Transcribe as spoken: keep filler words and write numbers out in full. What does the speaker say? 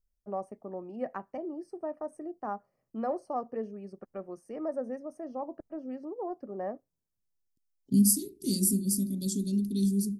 nossa economia, até nisso vai facilitar. Não só o prejuízo para você, mas às vezes você joga o prejuízo no outro, né? Com certeza, você acaba jogando prejuízo